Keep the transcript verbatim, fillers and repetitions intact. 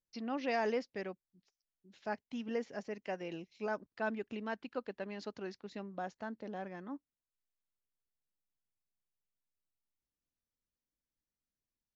si no reales, pero factibles acerca del cla- cambio climático, que también es otra discusión bastante larga, ¿no?